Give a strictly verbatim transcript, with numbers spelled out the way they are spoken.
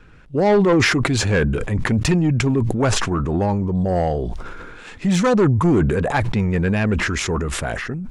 Waldo shook his head and continued to look westward along the Mall. He's rather good at acting in an amateur sort of fashion,